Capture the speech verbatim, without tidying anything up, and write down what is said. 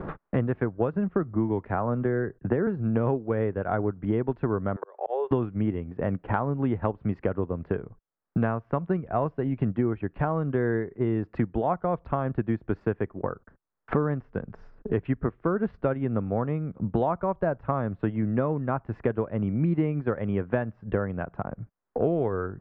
And if it wasn't for Google Calendar, there is no way that I would be able to remember all of those meetings, and Calendly helps me schedule them too. Now, something else that you can do with your calendar is to block off time to do specific work. For instance, if you prefer to study in the morning, block off that time so you know not to schedule any meetings or any events during that time. Or